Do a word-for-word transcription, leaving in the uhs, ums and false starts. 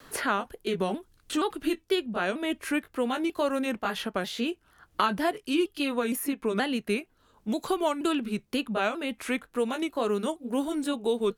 ছাপ এবং চোখ ভিত্তিক বায়োমেট্রিক প্রমাণীকরণের পাশাপাশি আধার ই কেওয়াইসি প্রণালীতে মুখমণ্ডল ভিত্তিক বায়োমেট্রিক প্রমাণীকরণও গ্রহণযোগ্য হচ্ছে।